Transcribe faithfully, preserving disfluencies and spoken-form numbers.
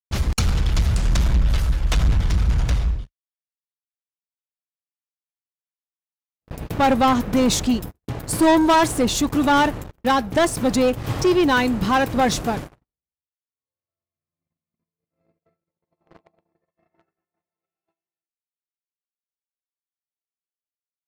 परवाह देश की, सोमवार से शुक्रवार रात दस बजे टीवी नाइन भारतवर्ष पर।